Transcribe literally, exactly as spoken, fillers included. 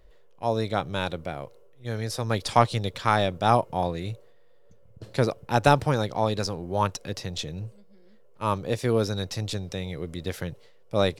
Ollie got mad about. You know what I mean? So I'm like talking to Kai about Ollie, because at that point, like Ollie doesn't want attention. Mm-hmm. Um, if it was an attention thing, it would be different. But like